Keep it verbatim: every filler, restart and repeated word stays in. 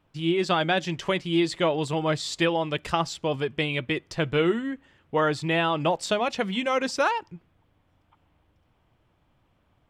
years. I imagine twenty years ago it was almost still on the cusp of it being a bit taboo, whereas now not so much. Have you noticed that?